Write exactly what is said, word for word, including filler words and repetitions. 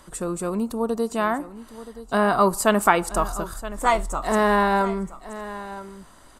ik sowieso niet worden dit jaar. Uh, oh, het zijn er vijfentachtig. Uh, oh, het zijn er vijfentachtig. Um, vijfentachtig. Um,